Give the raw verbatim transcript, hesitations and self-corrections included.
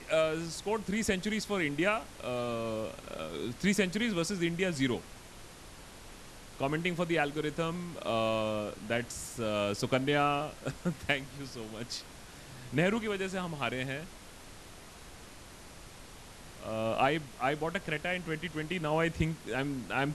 uh, scored three centuries for India. Uh, uh, three centuries versus India zero. Commenting for the algorithm. Uh, that's uh, Sukanya. Thank you so much. Nehru की वजह से हम हारे हैं. Uh, I I bought a Creta in twenty twenty. Now I think I'm I'm